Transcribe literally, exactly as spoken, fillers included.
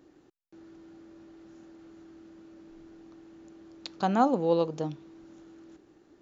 канал вологда